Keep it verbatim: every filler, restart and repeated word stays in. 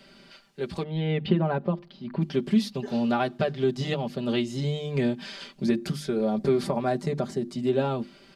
Le premier pied dans la porte qui coûte le plus, donc on n'arrête pas de le dire en fundraising. Vous êtes tous un peu formatés par cette idée-là.